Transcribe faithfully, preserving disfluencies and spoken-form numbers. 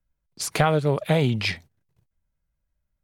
Skeletal age.